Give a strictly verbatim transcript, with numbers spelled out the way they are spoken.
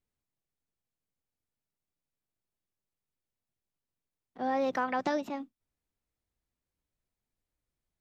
Ừ, thì còn đầu tư thì sao?